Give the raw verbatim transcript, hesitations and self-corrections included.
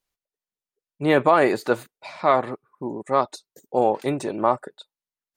Nearby is the Bharurat or Indian market.